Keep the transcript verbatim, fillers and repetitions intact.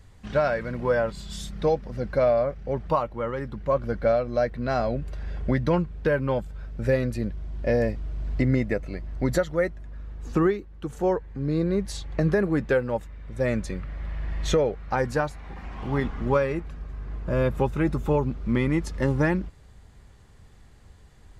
Drive and we are stop the car or park, we are ready to park the car like now. We don't turn off the engine uh, immediately. We just wait three to four minutes and then we turn off the engine. So I just will wait uh, for three to four minutes and then